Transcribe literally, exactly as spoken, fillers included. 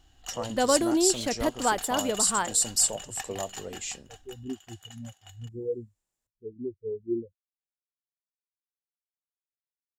दवडूनी शठत्वाचा व्यवहार.